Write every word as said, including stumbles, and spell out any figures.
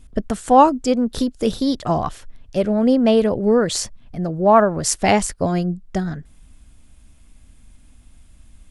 But the fog didn't keep the heat off. It only made it worse, and the water was fast going done.